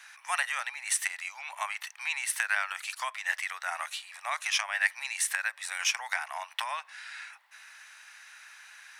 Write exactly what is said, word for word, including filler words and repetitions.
Van egy olyan minisztérium, amit miniszterelnöki kabinetirodának hívnak, és amelynek minisztere bizonyos Rogán Antal.